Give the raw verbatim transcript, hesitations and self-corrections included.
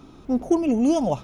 มึงพูดไม่รู้เรื่องวะ